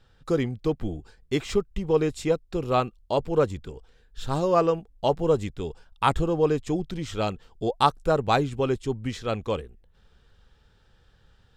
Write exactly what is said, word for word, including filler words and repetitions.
করিম তপু একষট্টি বলে ছিয়াত্তর রান অপরাজিত, শাহ আলম অপরাজিত আঠারো বলে চৌত্রিশ রান ও আক্তার বাইশ বলে চব্বিশ রান করেন